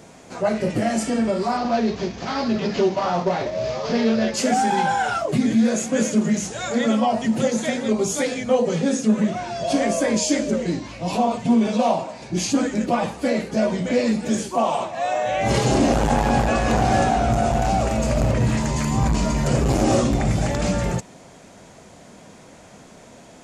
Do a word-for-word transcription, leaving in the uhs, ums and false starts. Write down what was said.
Right, the basket in the limelight, it can calm and get your mind right. Play electricity, P B S mysteries. In the lofty place, kingdom of Satan over history. Can't say shit to me, a heart through the law. It's strictly by faith that we made it this far.